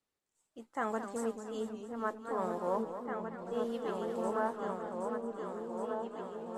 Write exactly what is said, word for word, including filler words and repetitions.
itangwa ry'imiti y'amatungo, itangwa ry'ibihingwa